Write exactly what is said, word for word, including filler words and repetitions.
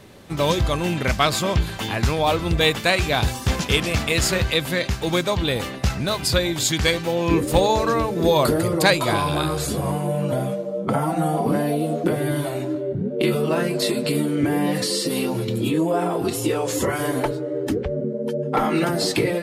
Hoy con un repaso al nuevo álbum de Taiga, N S F W, Not Safe Suitable for Work. Taiga. You like to get messy when you out with your friends. I'm not scared.